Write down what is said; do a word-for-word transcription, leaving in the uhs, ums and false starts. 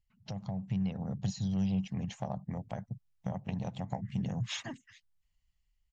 trocar um pneu. Eu preciso urgentemente falar com meu pai para eu aprender a trocar um pneu.